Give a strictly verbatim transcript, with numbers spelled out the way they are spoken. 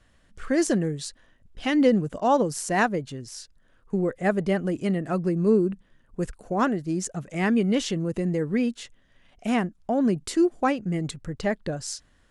Prisoners, penned in with all those savages, who were evidently in an ugly mood, with quantities of ammunition within their reach, and only two white men to protect us.